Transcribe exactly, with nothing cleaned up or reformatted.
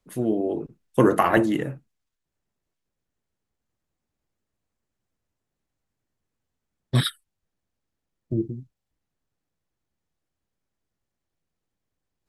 副或者打野。嗯